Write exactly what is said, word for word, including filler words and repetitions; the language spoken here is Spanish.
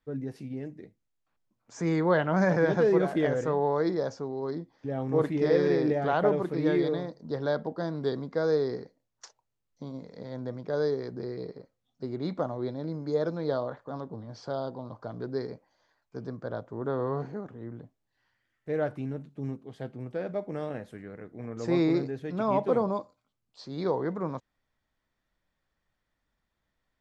al día siguiente. Sí, bueno, A ti no te por dio a eso fiebre, voy, a eso voy. le da uno fiebre, le Porque, da claro, porque ya viene, escalofrío. ya es la época endémica de, eh, endémica de, de, de gripa, ¿no? Viene el invierno y ahora es cuando comienza con los cambios de, de temperatura. Uy, horrible. Pero a ti no, tú no, o sea, tú no te habías vacunado de eso, yo, re- uno lo vacunan de Sí, eso de no, pero chiquito. uno, sí, obvio, pero uno